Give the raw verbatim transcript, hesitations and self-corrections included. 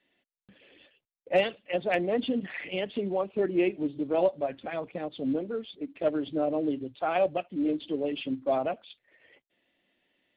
And as I mentioned, ANSI one thirty-eight was developed by Tile Council members. It covers not only the tile but the installation products.